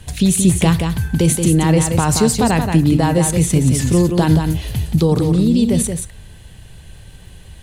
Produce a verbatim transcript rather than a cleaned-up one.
Física, destinar espacios para actividades que se disfrutan, dormir y descansar.